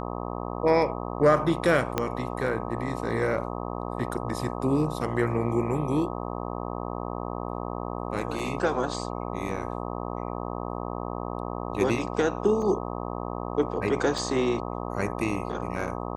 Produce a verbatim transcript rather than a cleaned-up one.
Oh, Buardika, Buardika. Jadi saya ikut di situ sambil nunggu-nunggu pagi. Buardika, Mas. Iya. Jadi Buardika tuh web aplikasi I T, ya.